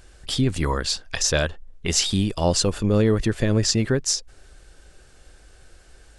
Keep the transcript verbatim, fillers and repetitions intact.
"Key of yours," I said. "Is he also familiar with your family secrets?"